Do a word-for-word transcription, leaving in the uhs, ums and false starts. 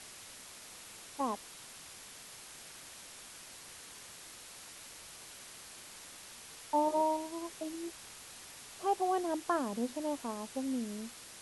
แบบอ๋ออุ๊ยใช่เพราะว่าน้ำป่าด้วยใช่ไหมคะช่วงนี้